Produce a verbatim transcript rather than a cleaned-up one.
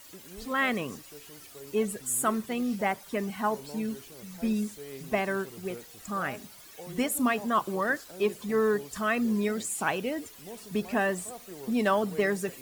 planning is something that can help you be better with time. This might not work if you're time nearsighted because, you know, there's a